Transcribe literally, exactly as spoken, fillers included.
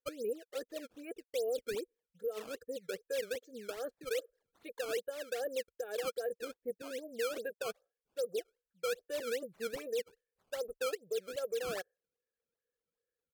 ਨੇ ਅਚਨਚੇਤ ਤੌਰ ਤੇ ਗ੍ਰਾਹਕ ਦੇ ਦਫ਼ਤਰ ਵਿੱਚ ਨਾ ਸਿਰਫ ਸ਼ਿਕਾਇਤਾਂ ਦਾ ਨਿਪਟਾਰਾ ਕਰਕੇ ਸਥਿਤੀ ਨੂੰ ਮੋੜ ਦਿੱਤਾ, ਸਗੋਂ ਦਫ਼ਤਰ ਨੂੰ ਜ਼ਿਲ੍ਹੇ ਵਿੱਚ ਸਭ ਤੋਂ ਵਧੀਆ ਬਣਾਇਆ।